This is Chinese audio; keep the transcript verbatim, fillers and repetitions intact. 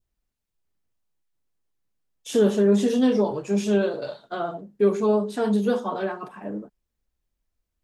是的是，尤其是那种就是呃，比如说相机最好的两个牌子吧。